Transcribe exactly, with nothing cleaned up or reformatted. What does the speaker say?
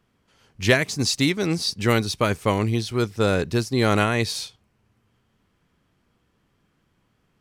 Jackson Stevens joins us by phone. He's with uh, Disney on Ice.